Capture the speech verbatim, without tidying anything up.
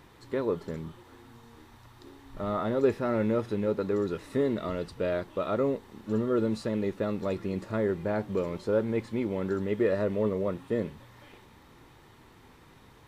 skeleton. Uh, I know they found enough to note that there was a fin on its back, but I don't remember them saying they found like the entire backbone, so that makes me wonder maybe it had more than one fin.